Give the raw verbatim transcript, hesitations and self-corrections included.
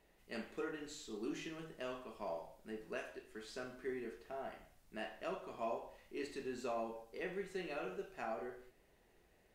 and put it in solution with alcohol. And they've left it for some period of time. And that alcohol is to dissolve everything out of the powder